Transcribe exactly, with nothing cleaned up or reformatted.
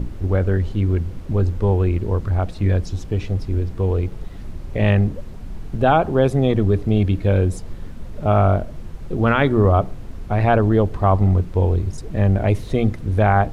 whether he would was bullied, or perhaps you had suspicions he was bullied. And that resonated with me because uh, when I grew up, I had a real problem with bullies. And I think that